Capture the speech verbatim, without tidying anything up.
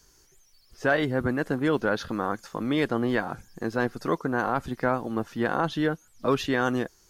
Zij hebben net een wereldreis gemaakt van meer dan een jaar en zijn vertrokken naar Afrika om dan via Azië, Oceanië